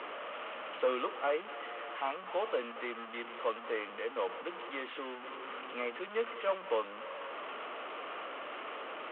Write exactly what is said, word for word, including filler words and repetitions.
Từ lúc ấy, hắn cố tình tìm dịp thuận tiện để nộp Đức Giêsu ngày thứ nhất trong tuần.